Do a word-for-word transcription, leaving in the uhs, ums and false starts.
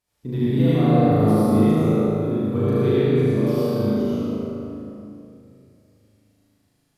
In dem ehemaligen Gasometer findet heute regelmäßig Ausstellungen statt.